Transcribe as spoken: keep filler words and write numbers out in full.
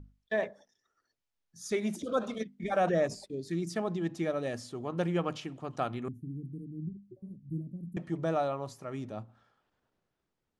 Cioè, se iniziamo a dimenticare adesso, se iniziamo a dimenticare adesso, quando arriviamo a cinquanta anni non ci ricorderemo nulla della parte più bella della nostra vita.